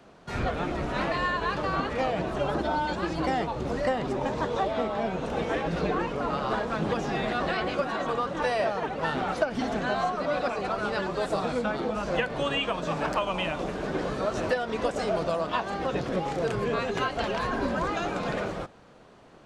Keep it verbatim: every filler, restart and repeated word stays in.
逆光でいいかもしれない。顔が見えなくて。知ってのみこしに戻ろう。あ、そうです。